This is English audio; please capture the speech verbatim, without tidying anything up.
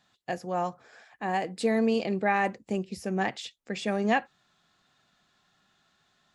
as well. Uh, Jeremy and Brad, thank you so much for showing up.